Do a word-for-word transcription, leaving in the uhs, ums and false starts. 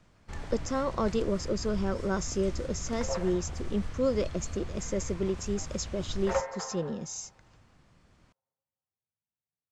A town audit was also held last year to assess ways to improve the estate accessibility, especially to seniors.